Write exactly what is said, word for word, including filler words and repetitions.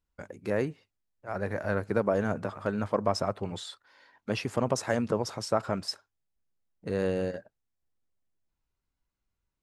جاي على ك- على كده بقينا دخ- خلينا في اربع ساعات ونص. ماشي، فانا بصحى امتى؟ بصحى الساعه خمسة. آه،